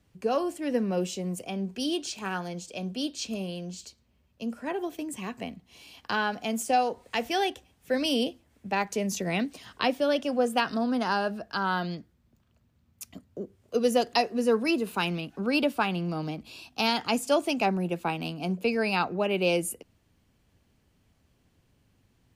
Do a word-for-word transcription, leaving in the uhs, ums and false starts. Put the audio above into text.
go through the motions and be challenged and be changed, incredible things happen. Um, and so I feel like for me, back to Instagram, I feel like it was that moment of, um, it was a, it was a redefining, redefining moment. And I still think I'm redefining and figuring out what it is